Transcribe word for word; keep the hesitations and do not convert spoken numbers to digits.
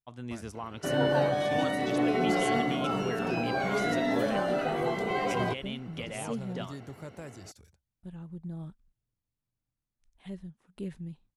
Often these Islamic civil wars, he wants to just like be enemy where he places it where and get in, get out, done. But I would not. Heaven forgive me.